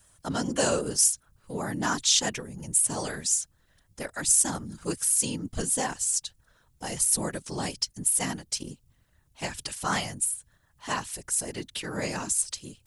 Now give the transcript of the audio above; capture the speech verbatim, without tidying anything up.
Among those who are not shuddering in cellars, there are some who seem possessed by a sort of light insanity, half defiance, half excited curiosity.